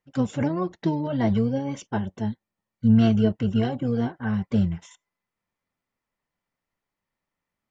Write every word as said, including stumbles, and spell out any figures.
Gofrón obtuvo la ayuda de Esparta y medio pidió ayuda a Atenas.